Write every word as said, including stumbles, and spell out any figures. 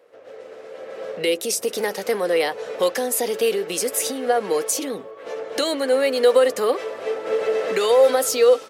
歴史的な建物や保管されている美術品はもちろん、ドームの上に登るとローマ市を